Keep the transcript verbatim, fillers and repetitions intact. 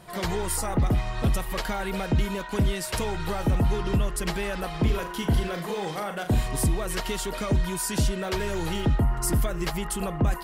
Kawo saba natafakari madini ya kwenye store brother, mgudu unaotembea na bila kiki na go harder. Usiwaze kesho ka ujihusishi na leo hii, sifadhi vitu na baki